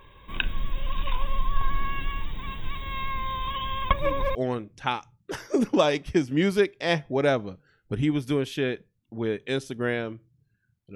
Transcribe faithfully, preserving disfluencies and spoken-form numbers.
He was on top. Like his music, eh, whatever. But he was doing shit with Instagram